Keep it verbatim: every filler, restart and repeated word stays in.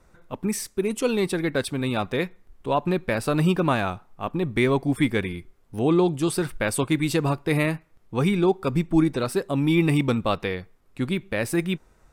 अपनी spiritual nature के touch में नहीं आते तो आपने पैसा नहीं कमाया, आपने बेवकूफ़ी करी। वो लोग जो सिर्फ पैसों के पीछे भागते हैं वही लोग कभी पूरी तरह से अमीर नहीं बन पाते, क्योंकि पैसे की